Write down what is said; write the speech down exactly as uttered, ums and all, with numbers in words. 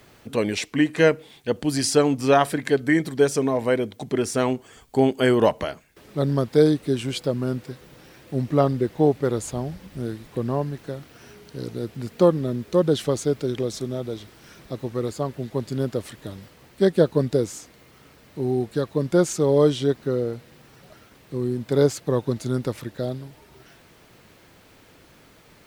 António, explica a posição da África dentro dessa nova era de cooperação com a Europa. O Plano Mattei, que é justamente um plano de cooperação econômica, de, de todas, todas as facetas relacionadas à cooperação com o continente africano. O que é que acontece? O que acontece hoje é que o interesse para o continente africano